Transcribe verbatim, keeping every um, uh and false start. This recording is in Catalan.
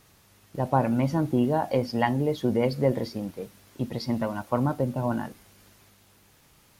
La part més antiga és l'angle sud-est del recinte, i presenta una forma pentagonal.